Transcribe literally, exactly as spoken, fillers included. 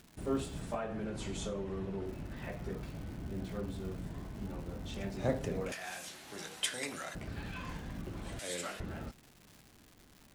first five minutes or so were a little hectic in terms of, you know, the chances hectic. Florida had with a train wreck.